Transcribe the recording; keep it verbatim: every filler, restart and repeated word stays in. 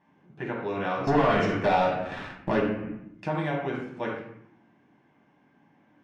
pick up loadouts, right. things like that. Like coming up with like